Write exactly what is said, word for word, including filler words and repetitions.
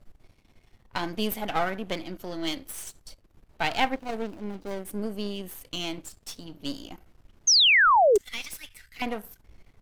Um, these had already been influenced by advertising images, movies, and T V. I just like kind of